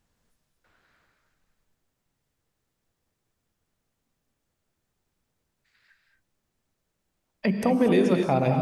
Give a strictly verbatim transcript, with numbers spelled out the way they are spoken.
Então, beleza, cara.